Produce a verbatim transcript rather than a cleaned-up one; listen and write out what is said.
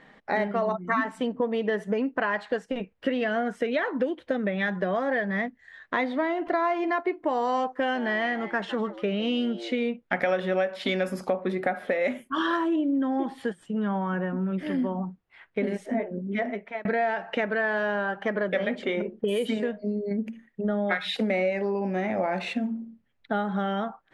É, colocar Uhum. assim comidas bem práticas que criança e adulto também adora, né? A gente vai entrar aí na pipoca, né? No cachorro quente. Aquelas gelatinas nos copos de café. Ai, nossa senhora, muito bom. Eles é, Uhum. que- quebra, quebra, Quebra quebra-dente, quê? quebra-queixo. Sim. No, Marshmallow, né? Eu acho. aham.